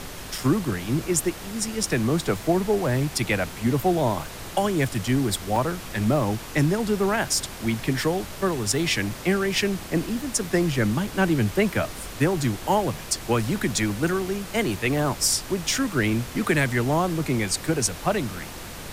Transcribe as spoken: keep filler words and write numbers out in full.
TruGreen is the easiest and most affordable way to get a beautiful lawn. All you have to do is water and mow, and they'll do the rest. Weed control, fertilization, aeration, and even some things you might not even think of. They'll do all of it, while you could do literally anything else. With TruGreen, you can have your lawn looking as good as a putting green.